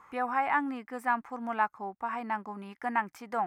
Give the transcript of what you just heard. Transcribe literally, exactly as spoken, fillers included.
बेवहाय आंनि गोजाम फर्मुलाखौ बाहायनांगौनि गोनांथि दं।